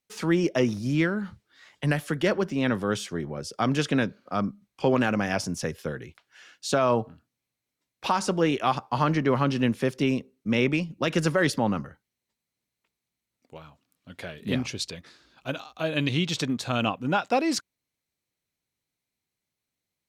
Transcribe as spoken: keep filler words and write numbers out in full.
three a year. And I forget what the anniversary was. I'm just going to um, pull one out of my ass and say thirty. So possibly one hundred to one hundred fifty, maybe. Like, it's a very small number. Wow. Okay. Yeah. Interesting. And and he just didn't turn up. And that that is